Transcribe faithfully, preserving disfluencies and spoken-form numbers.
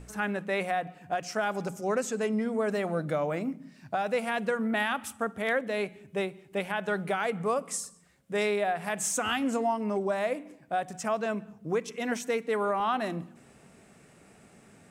time that they had uh, traveled to Florida, so they knew where they were going. Uh, they had their maps prepared. They, they, they had their guidebooks. They uh, had signs along the way uh, to tell them which interstate they were on and